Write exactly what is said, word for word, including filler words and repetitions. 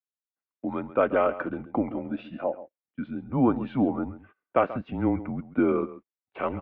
我们大家可能共同的喜好，就是如果你是我们大师轻松读的常